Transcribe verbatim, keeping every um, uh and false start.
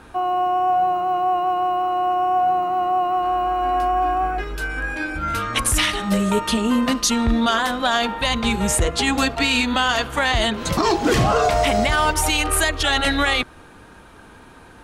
And suddenly you came into my life and you said you would be my friend. And now I'm seeing sunshine and rain.